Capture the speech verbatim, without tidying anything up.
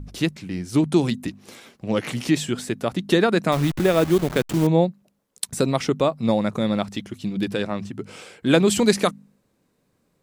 inquiète les autorités. On va cliquer sur cet article qui a l'air d'être un replay radio, donc à tout moment, ça ne marche pas. Non, on a quand même un article qui nous détaillera un petit peu. La notion d'escargot